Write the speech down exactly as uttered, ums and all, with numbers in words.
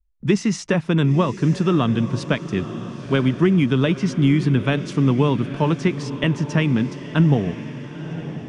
This is Stefan and welcome to the London Perspective, where we bring you the latest news and events from the world of politics, entertainment, and more.